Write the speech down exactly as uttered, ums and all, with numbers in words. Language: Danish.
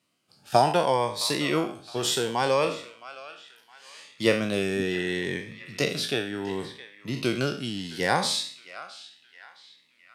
founder og C E O hos uh, MyLoyal. Jamen, øh, i dag skal vi jo lige dykke ned i jeres